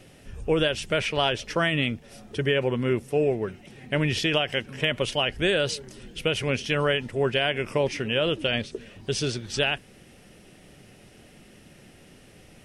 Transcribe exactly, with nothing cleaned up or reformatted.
or that specialized training to be able to move forward. And when you see like a campus like this, especially when it's generating towards agriculture and the other things, this is exactly